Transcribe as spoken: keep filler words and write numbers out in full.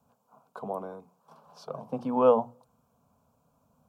come on in. So I think you will.